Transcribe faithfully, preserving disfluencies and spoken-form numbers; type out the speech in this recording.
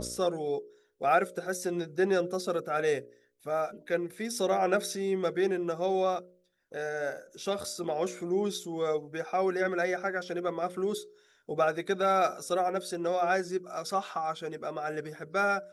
انتصر و... وعارف تحس ان الدنيا انتصرت عليه. فكان في صراع نفسي ما بين ان هو آه، شخص معهوش فلوس وبيحاول يعمل اي حاجة عشان يبقى معاه فلوس، وبعد كده صراع نفسي ان هو عايز يبقى صح عشان يبقى مع اللي بيحبها.